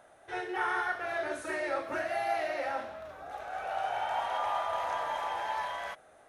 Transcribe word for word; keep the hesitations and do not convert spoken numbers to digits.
And I better say a prayer.